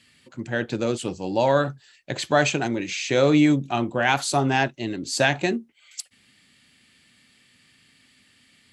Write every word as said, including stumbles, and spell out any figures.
compared to those with a lower expression. I'm going to show you um, graphs on that in a second.